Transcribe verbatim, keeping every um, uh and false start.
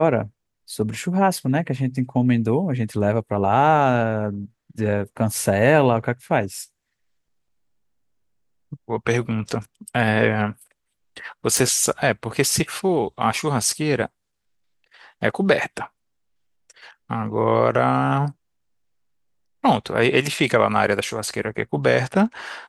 Agora, sobre o churrasco, né? Que a gente encomendou, a gente leva pra lá, é, cancela, o que é que faz? Boa pergunta. É, você, sa- é, porque se for a churrasqueira, é coberta. Agora, pronto, aí ele fica lá na área da churrasqueira que é coberta.